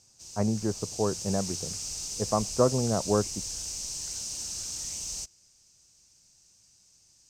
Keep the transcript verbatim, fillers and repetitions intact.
I need your support in everything. If I'm struggling at work,